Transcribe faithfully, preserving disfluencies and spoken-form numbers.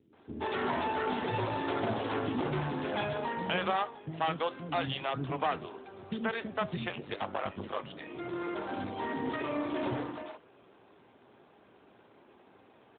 Ewa, Fagot, Alina, Trubadur. czterysta tysięcy aparatów rocznie.